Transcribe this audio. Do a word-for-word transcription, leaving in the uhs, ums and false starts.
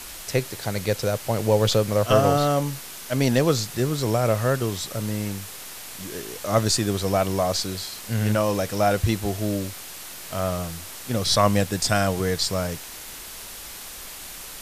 take to kind of get to that point? What were some of the hurdles? Um, I mean, there was there was a lot of hurdles. I mean, obviously there was a lot of losses. Mm-hmm. You know, like a lot of people who, um, you know, saw me at the time where it's like,